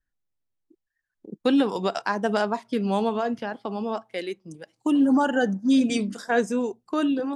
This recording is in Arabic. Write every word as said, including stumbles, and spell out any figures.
كل ما بابقى قاعدة بقى باحكي لماما بقى أنتِ عارفة ماما بقى كَلتني بقى، كل مرّة تيجي لي بخازوق كل م